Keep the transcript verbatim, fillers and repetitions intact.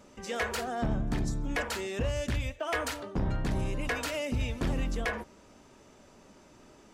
मैं तेरे जीता हूँ, तेरे लिए ही मर जाऊँ।